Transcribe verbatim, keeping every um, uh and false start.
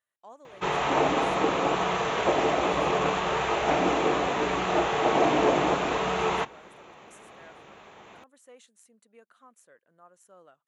All the ladies. Conversations seemed to be a concert and not a solo.